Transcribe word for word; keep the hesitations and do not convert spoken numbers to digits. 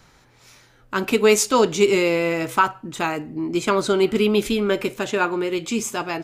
Anche questo, eh, fa, cioè, diciamo, sono i primi film che faceva come regista, penso.